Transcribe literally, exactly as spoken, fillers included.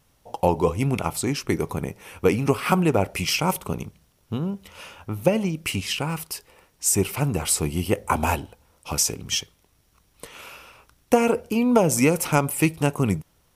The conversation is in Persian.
آگاهیمون افزایش پیدا کنه و این رو حمله بر پیشرفت کنیم. ولی پیشرفت صرفاً در سایه عمل حاصل میشه. در این وضعیت هم فکر نکنید